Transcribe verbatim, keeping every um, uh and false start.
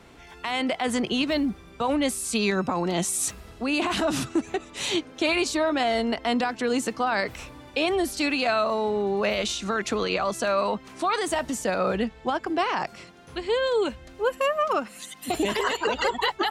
And as an even bonus-ier bonus, we have Katie Sherman and Doctor Lisa Clark in the studio-ish, virtually also, for this episode. Welcome back. Woohoo! Woohoo!